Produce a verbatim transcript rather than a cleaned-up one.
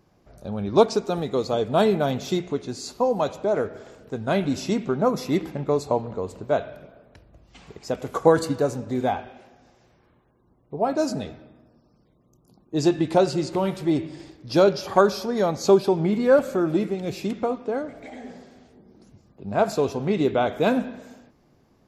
And when he looks at them, he goes, I have ninety-nine sheep, which is so much better than ninety sheep or no sheep, and goes home and goes to bed. Except, of course, he doesn't do that. But why doesn't he? Is it because he's going to be judged harshly on social media for leaving a sheep out there? Didn't have social media back then.